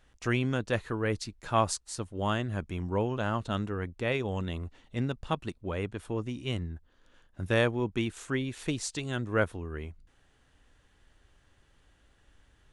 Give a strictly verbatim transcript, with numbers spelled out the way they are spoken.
Dreamer-decorated casks of wine had been rolled out under a gay awning in the public way before the inn, and there will be free feasting and revelry.